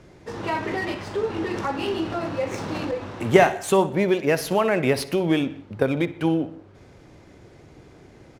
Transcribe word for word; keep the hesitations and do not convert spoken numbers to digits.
Capital X two into again into S three. Yeah, so we will S one and S two will, there will be two